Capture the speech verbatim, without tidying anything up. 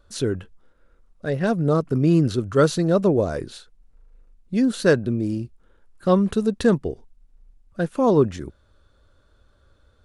answered, "I have not the means of dressing otherwise. You said to me, 'Come to the temple.' I followed you."